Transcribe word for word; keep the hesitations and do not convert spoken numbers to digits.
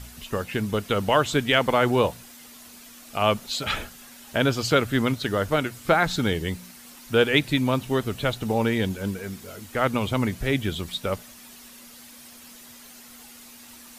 instruction. But uh, Barr said, yeah, but I will. Uh, so, and as I said a few minutes ago, I find it fascinating that eighteen months worth of testimony and, and, and God knows how many pages of stuff